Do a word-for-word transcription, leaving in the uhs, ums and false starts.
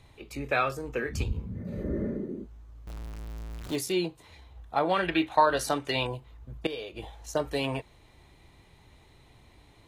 two thousand thirteen. You see, I wanted to be part of something big, something